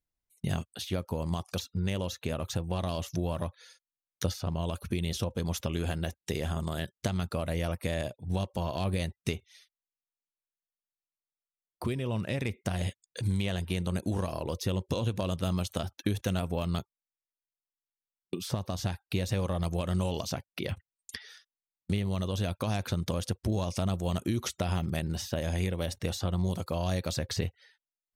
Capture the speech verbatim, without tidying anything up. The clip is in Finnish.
ja Jakoon matkas neloskierroksen varausvuoro. Tuossa samalla Quinnin sopimusta lyhennettiin ja hän on tämän kauden jälkeen vapaa-agentti. Quinnilla on erittäin mielenkiintoinen ura ollut. Siellä on tosi paljon tämmöistä, että yhtenä vuonna sata säkkiä, seuraavana vuonna nolla säkkiä. Viime vuonna tosiaan kahdeksantoista pilkku viisi, tänä vuonna yksi tähän mennessä ja hirveästi ei ole saanut muutakaan aikaiseksi.